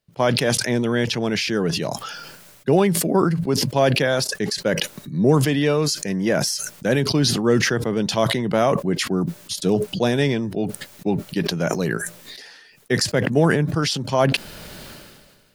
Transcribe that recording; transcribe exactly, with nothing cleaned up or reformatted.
podcast and the ranch I want to share with y'all. Going forward with the podcast, expect more videos. And yes, that includes the road trip I've been talking about, which we're still planning, and we'll we'll get to that later. Expect more in-person podcasts